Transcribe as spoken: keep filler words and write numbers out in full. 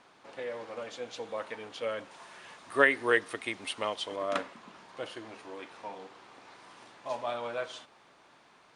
Tail with a nice insule bucket inside. Great rig for keeping smelts alive, especially when it's really cold. Oh, by the way, that's